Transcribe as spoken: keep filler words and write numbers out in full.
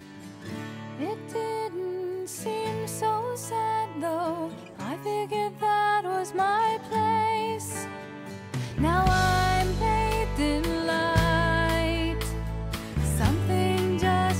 It didn't seem so sad though, I figured that was my place. Now I'm bathed in light, something just